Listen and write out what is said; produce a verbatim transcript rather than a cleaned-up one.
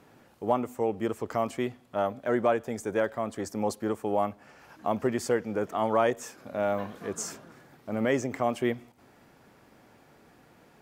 a wonderful, beautiful country. Um, everybody thinks that their country is the most beautiful one. I'm pretty certain that I'm right. Uh, it's an amazing country.